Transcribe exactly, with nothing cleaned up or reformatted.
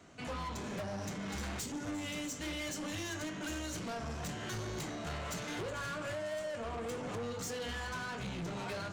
Two days with the blues mind. Well, I read all your books and I've even got